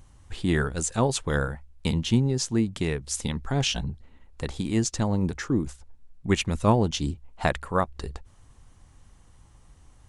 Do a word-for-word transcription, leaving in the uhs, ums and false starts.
Here as elsewhere, ingeniously gives the impression that he is telling the truth, which mythology had corrupted.